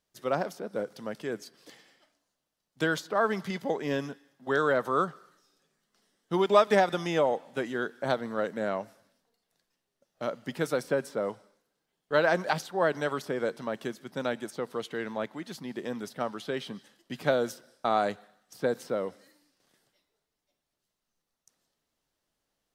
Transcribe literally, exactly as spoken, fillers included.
but I have said that to my kids. There are starving people in wherever who would love to have the meal that you're having right now uh, because I said so. Right? I, I swore I'd never say that to my kids, but then I get so frustrated. I'm like, we just need to end this conversation because I said so.